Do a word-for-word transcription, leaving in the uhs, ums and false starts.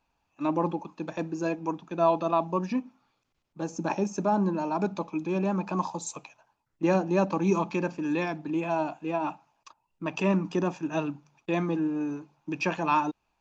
انا برضو كنت بحب زيك برضو كده اقعد العب ببجي، بس بحس بقى ان الالعاب التقليديه ليها مكانه خاصه كده، ليها ليها طريقه كده في اللعب، ليها ليها مكان كده في القلب، بتعمل بتشغل عقلك.